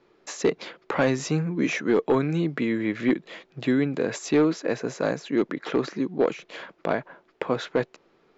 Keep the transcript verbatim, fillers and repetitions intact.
set pricing, which will only be reviewed during the sales exercise, will be closely watched by prospective